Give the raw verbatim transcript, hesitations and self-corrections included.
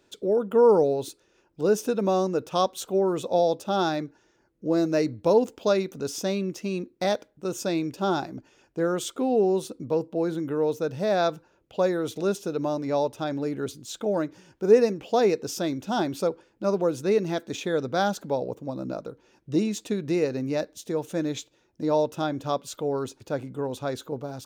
or girls listed among the top scorers all time when they both play for the same team at the same time. There are schools, both boys and girls, that have players listed among the all-time leaders in scoring, but they didn't play at the same time. So, in other words, they didn't have to share the basketball with one another. These two did, and yet still finished the all-time top scorers, Kentucky girls high school basketball.